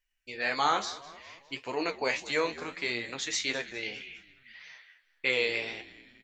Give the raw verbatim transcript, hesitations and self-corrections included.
y demás, y por una cuestión, creo que no sé si era de, eh,